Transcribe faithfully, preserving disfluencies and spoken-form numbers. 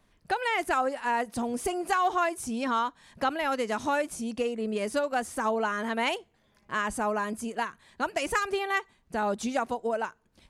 咁咧就誒從聖週開始嗬，咁咧我哋就開始紀念耶穌嘅受難，係咪啊？受難節啦。咁第三天咧就主就復活啦。